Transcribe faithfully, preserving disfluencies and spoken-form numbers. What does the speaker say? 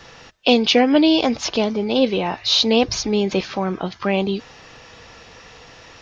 In Germany and Scandinavia, schnapps means a form of brandy.